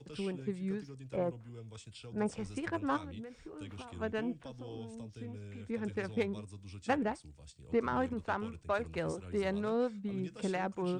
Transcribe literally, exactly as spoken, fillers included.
Też kilka tygodni temu robiłem właśnie trzy audycje ze studentami tego szkiełku. Padło w tamtym sezonie bardzo dużo ciepłych słów właśnie o tym, do tej pory ten koronavirus, ale nie da się ukryć,